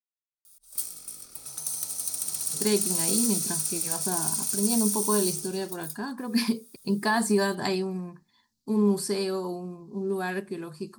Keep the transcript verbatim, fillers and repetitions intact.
Trekking ahí, mientras que vas a- aprendiendo un poco de la historia por acá. Creo que en cada ciudad hay un, un museo, un, un lugar arqueológico